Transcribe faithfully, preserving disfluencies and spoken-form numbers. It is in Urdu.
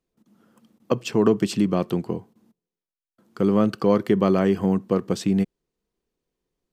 اب چھوڑو پچھلی باتوں کو۔ کلونت کور کے بالائی ہونٹ پر پسینے